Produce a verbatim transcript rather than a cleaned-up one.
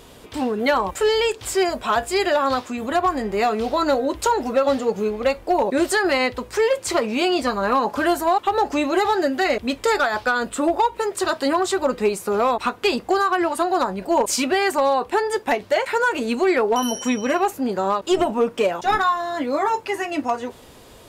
제품은요 플리츠 바지를 하나 구입을 해봤는데요. 요거는 오천구백 원 주고 구입을 했고 요즘에 또 플리츠가 유행이잖아요. 그래서 한번 구입을 해봤는데 밑에가 약간 조거 팬츠 같은 형식으로 돼 있어요. 밖에 입고 나가려고 산 건 아니고 집에서 편집할 때 편하게 입으려고 한번 구입을 해봤습니다. 입어볼게요. 짜란! 요렇게 생긴 바지